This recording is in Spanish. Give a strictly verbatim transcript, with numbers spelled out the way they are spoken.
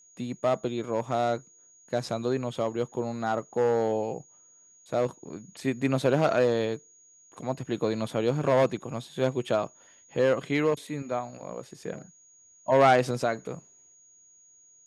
tipa pelirroja cazando dinosaurios con un arco, ¿sabes? Sí, dinosaurios, eh, ¿cómo te explico? Dinosaurios robóticos, no sé si has escuchado. Hero, Heroes in Down, o algo así se llama. Horizon, exacto.